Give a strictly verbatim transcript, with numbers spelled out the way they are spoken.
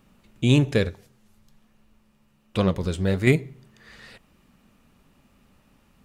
Η Ίντερ τον αποδεσμεύει.